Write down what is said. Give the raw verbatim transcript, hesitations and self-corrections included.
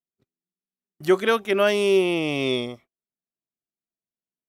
Yo creo que no hay